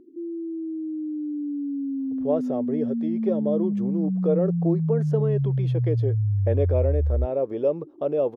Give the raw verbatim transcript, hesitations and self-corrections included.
અફવા સાંભળી હતી કે અમારું જૂનું ઉપકરણ કોઈ પણ સમયે તૂટી શકે છે. એને કારણે થનારા વિલંબ અને